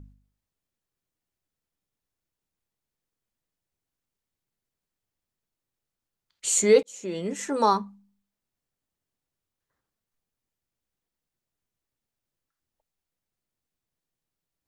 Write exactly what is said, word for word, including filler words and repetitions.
学群是吗？